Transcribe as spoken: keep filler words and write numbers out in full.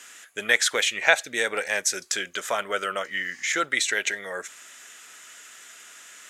The next question you have to be able to answer to define whether or not you should be stretching or